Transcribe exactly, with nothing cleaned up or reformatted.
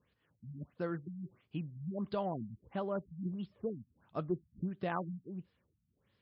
Next Thursday, he jumped on to tell us what he thinks of the two thousand eight